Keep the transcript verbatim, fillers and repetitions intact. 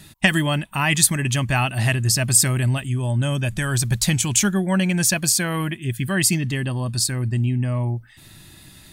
Hey everyone, I just wanted to jump out ahead of this episode and let you all know that there is a potential trigger warning in this episode. If you've already seen the Daredevil episode, then you know